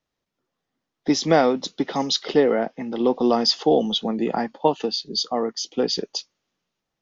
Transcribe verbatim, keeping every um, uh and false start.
This mode becomes clearer in the localized forms when the hypotheses are explicit.